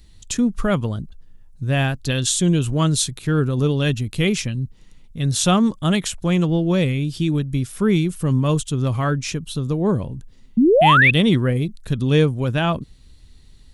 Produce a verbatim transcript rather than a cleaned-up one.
too prevalent that as soon as one secured a little education, in some unexplainable way he would be free from most of the hardships of the world, and at any rate could live without